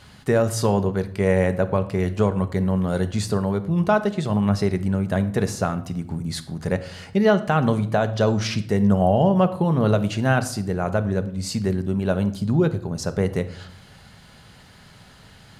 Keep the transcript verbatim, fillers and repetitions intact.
Al sodo perché da qualche giorno che non registro nuove puntate, ci sono una serie di novità interessanti di cui discutere. In realtà novità già uscite no, ma con l'avvicinarsi della W W D C del duemilaventidue, che come sapete